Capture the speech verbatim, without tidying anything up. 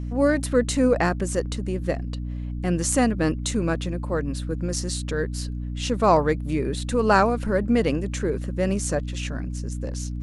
Words were too apposite to the event, and the sentiment too much in accordance with Missus Sturt's chivalric views to allow of her admitting the truth of any such assurance as this.